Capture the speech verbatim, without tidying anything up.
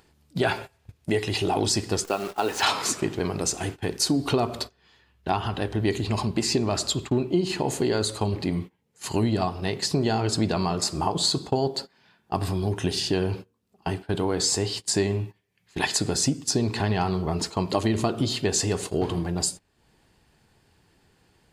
Ja, wirklich lausig, dass dann alles ausgeht, wenn man das iPad zuklappt. Da hat Apple wirklich noch ein bisschen was zu tun. Ich hoffe ja, es kommt im Frühjahr nächsten Jahres wieder mal als Maus-Support, aber vermutlich äh, iPadOS sechzehn, vielleicht sogar siebzehn, keine Ahnung, wann es kommt. Auf jeden Fall, ich wäre sehr froh drum, wenn das